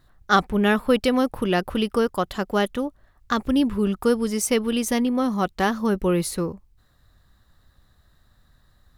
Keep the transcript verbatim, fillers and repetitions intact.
আপোনাৰ সৈতে মই খোলাখুলিকৈ কথা কোৱাটো আপুনি ভুলকৈ বুজিছে বুলি জানি মই হতাশ হৈ পৰিছোঁ।